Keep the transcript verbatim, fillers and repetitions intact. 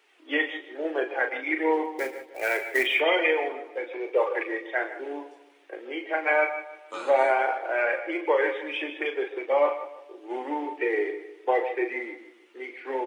یک موم طبیعی رو به غشای اون مثل داخلی کندو میتند و این باعث میشه که به اصطلاح ورود باکتری، میکروب